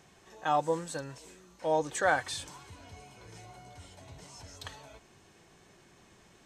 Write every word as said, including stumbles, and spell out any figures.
albums and all the tracks.